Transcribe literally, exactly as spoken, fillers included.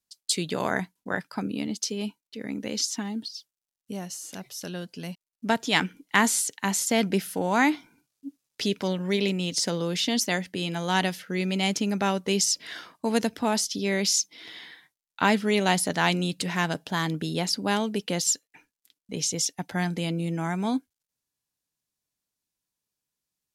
to your work community during these times. Yes, absolutely. But yeah, as as said before, people really need solutions. There's been a lot of ruminating about this over the past years. I've realized that I need to have a plan B as well, because this is apparently a new normal.